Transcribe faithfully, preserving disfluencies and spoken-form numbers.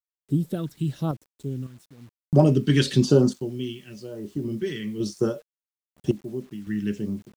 he felt he had to anoint one. One of the biggest concerns for me as a human being was that people would be reliving the